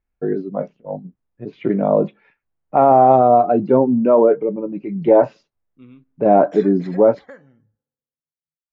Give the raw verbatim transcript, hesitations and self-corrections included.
areas of my film history knowledge. Uh, I don't know it, but I'm going to make a guess mm-hmm. that it is West